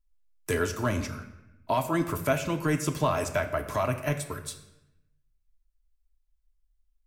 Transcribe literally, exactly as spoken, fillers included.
There's Grainger, offering professional-grade supplies backed by product experts.